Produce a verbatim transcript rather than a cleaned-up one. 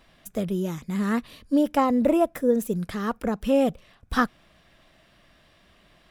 ออสเตรเลียนะคะมีการเรียกคืนสินค้าประเภทผัก